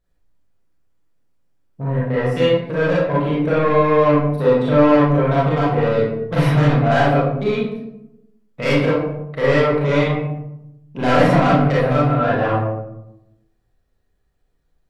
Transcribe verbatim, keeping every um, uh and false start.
Eh, sí, creo que hace poquito, de hecho, tuve una prima que fue en embarazo y, de hecho, creo que la voy a llamar porque eso no sonó de lado.